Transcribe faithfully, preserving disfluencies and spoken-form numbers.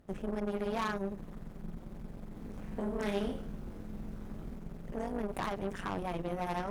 แต่พิมพ์วันนี้หรือยังรู้ไหมเรื่องมันกลายเป็นข่าวใหญ่ไปแล้ว